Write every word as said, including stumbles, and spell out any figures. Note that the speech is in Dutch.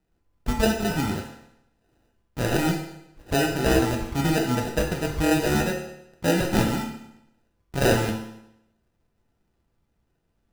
Met plezier.